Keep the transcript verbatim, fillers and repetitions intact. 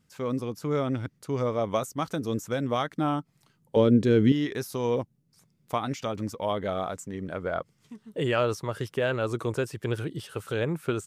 für unsere Zuhörer, Zuhörer, was macht denn so ein Sven Wagner und äh, wie ist so Veranstaltungsorga als Nebenerwerb? Ja, das mache ich gerne. Also grundsätzlich bin ich Referent für das